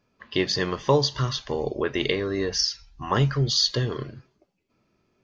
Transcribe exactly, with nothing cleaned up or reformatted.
gives him a false passport with the alias Michael Stone.